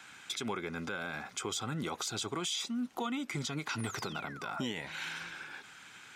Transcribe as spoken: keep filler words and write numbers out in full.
실제 모르겠는데 조선은 역사적으로 신권이 굉장히 강력했던 나라입니다. 예.